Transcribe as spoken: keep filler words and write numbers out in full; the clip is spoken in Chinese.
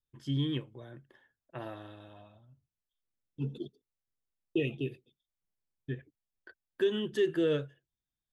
基因有关。呃，对对对，跟这个